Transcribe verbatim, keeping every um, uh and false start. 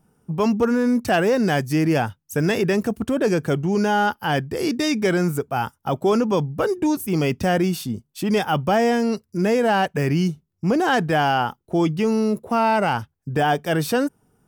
babban birnin tarayyar Najeriya. Sannan idan ka fito daga Kaduna a daidai garin Zuba, akwai wani babban dutse mai tarihi, shine a bayan Naira ɗari. Muna da kogin Kwara da a ƙarshen